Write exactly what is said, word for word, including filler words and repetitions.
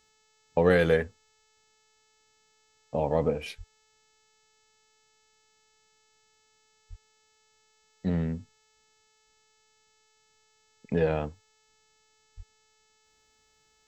Oh, really? Oh, rubbish. Mm, yeah.